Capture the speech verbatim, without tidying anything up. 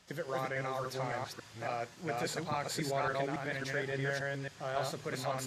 Give it rotting over time. Uh, with this epoxy water cannot penetrate in there. I also put it on